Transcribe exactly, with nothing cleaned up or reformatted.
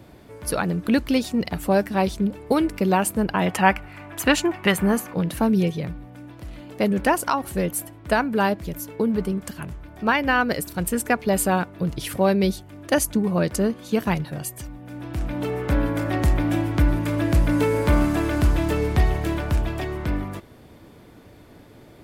zu einem glücklichen, erfolgreichen und gelassenen Alltag zwischen Business und Familie. Wenn du das auch willst, dann bleib jetzt unbedingt dran. Mein Name ist Franziska Plesser und ich freue mich, dass du heute hier reinhörst.